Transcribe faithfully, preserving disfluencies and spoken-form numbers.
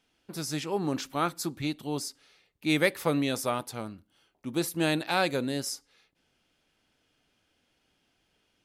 wandte sich um und sprach zu Petrus: Geh weg von mir, Satan, du bist mir ein Ärgernis,